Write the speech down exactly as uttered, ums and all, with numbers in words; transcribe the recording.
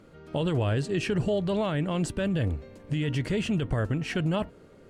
Otherwise, it should hold the line on spending. The Education Department should not